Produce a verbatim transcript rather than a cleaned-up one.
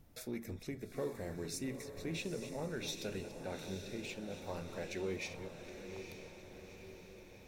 Successfully complete the program receive completion of honors study documentation upon graduation.